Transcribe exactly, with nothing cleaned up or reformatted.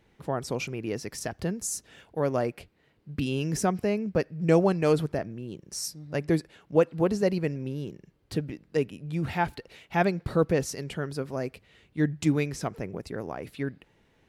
for on social media is acceptance or like being something, but no one knows what that means. Mm-hmm. Like there's what what does that even mean to be like you have to having purpose in terms of like you're doing something with your life. You're